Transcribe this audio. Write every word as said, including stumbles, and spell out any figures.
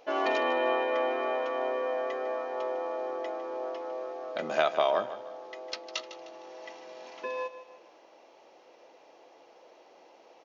And the half hour.